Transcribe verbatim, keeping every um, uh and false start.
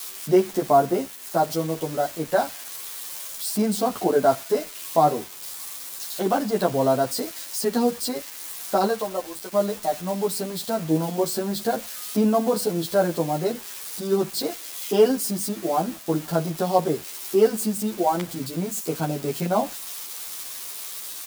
দেখতে পারবে, তার জন্য তোমরা এটা স্ক্রিনশট করে রাখতে পারো। এবার যেটা বলার আছে সেটা হচ্ছে, তাহলে তোমরা বুঝতে পারলে এক নম্বর সেমিস্টার, দু নম্বর সেমিস্টার, তিন নম্বর সেমিস্টারে তোমাদের কি হচ্ছে এল সি সি ওয়ান পরীক্ষা দিতে হবে। এল সি সি ওয়ান কি জিনিস এখানে দেখে নাও।